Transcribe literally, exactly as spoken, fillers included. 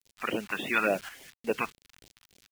presentació de, de tot